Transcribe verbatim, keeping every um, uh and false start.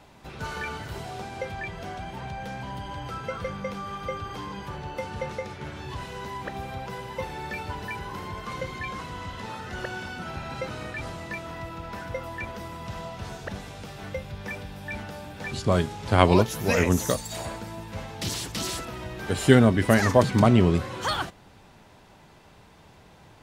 Just like to have a look at what everyone's got. Because soon I'll be fighting the boss manually.